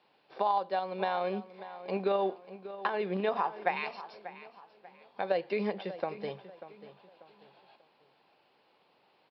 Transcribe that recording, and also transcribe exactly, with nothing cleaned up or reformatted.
fall down the mountain and go, I don't even know how fast. Probably like three hundred something.